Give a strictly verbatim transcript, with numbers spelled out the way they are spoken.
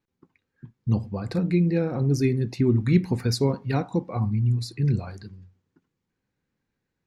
Noch weiter ging der angesehene Theologieprofessor Jakob Arminius in Leiden.